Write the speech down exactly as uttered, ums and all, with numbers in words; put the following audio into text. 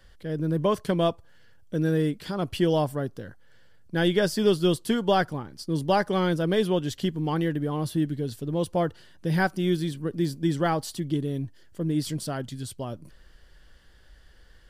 Okay, and then they both come up, and then they kind of peel off right there. Now, you guys see those those two black lines. Those black lines, I may as well just keep them on here, to be honest with you, because for the most part, they have to use these these these routes to get in from the eastern side to the spot.